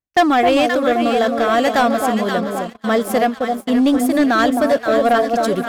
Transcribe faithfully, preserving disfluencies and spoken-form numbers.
മഴയെ തുടർന്നുള്ള കാലതാമസം മൂലം മത്സരം ഇന്നിംഗ്സിന് നാൽപ്പത് ഓവറാക്കി ചുരുക്കി.